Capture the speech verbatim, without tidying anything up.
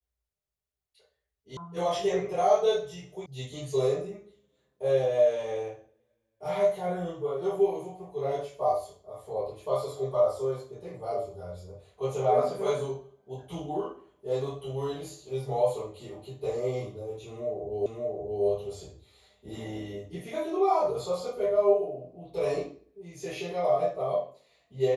E eu acho que a entrada de, Que- de King's Landing é. Ai, caramba, eu vou, eu vou procurar, eu te passo a foto, eu te passo as comparações, porque tem vários lugares, né? Quando você vai lá, você faz o, o tour, e aí no tour eles, eles mostram o que, o que tem, né, de um ou um ou outro, assim. E, e fica aqui do lado, é só você pegar o, o trem e você chega lá e tal.